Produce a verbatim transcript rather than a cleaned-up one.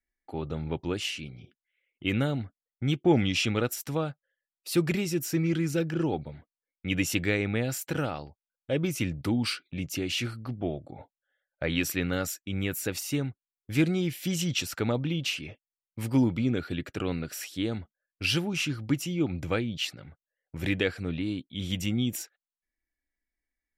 кодом воплощений. И нам, не помнящим родства, все грезится мир и за гробом, недосягаемый астрал, обитель душ, летящих к Богу. А если нас и нет совсем, вернее в физическом обличье, в глубинах электронных схем, живущих бытием двоичным, в рядах нулей и единиц,